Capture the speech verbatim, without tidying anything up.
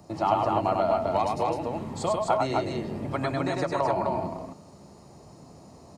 చాలా వాస్తవం. సో అది ఇప్పుడు నేను చెప్పడం